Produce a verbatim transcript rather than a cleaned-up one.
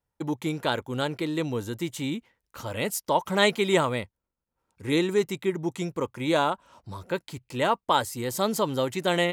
Booking कारकुनान केल्ले मजतीची खरेंच तोखणाय केली हांवें. रेल्वे तिकीट बूकिंग प्रक्रिया म्हाका कितल्या पासियेंसान समजावची ताणें.